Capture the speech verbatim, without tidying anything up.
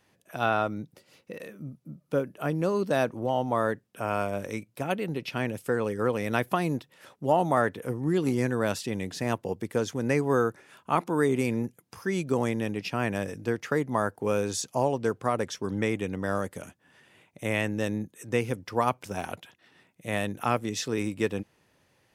Um, but I know that Walmart uh, got into China fairly early, and I find Walmart a really interesting example because when they were operating pre-going into China, their trademark was all of their products were made in America, and then they have dropped that, and obviously you get an